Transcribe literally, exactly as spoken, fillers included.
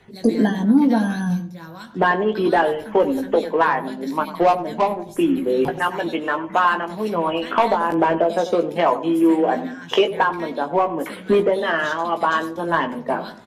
ตุลาเมื่อวานบ้านนี้ที่ใดฝนมันตกหลายมันมาท่วมในห้องปีเลยน้ำมันเป็นน้ำปลาน้ำห้วยน้อยเข้าบ้านบ้านประชาชนแถวที่อยู่อันเคสตามมันจะท่วมเหมือนมีแต่หนาวบ้านส่วนหลายมันกับ